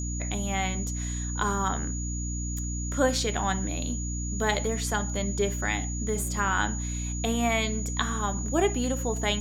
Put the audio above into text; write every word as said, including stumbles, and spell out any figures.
and um, push it on me. But there's something different this time. And um, what a beautiful thing